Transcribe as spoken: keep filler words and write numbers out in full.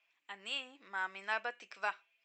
אני מאמינה בתקווה.